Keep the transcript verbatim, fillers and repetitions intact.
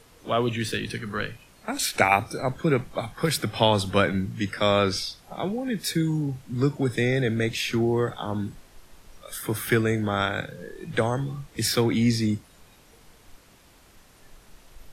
Why would you say you took a break? I stopped. I put a, I pushed the pause button because I wanted to look within and make sure I'm fulfilling my dharma. It's so easy